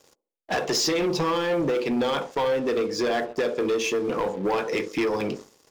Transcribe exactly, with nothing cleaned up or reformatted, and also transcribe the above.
At the same time, they cannot find an exact definition of what a feeling